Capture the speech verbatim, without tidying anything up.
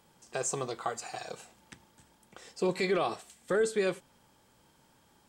that some of the cards have. So we'll kick it off. First we have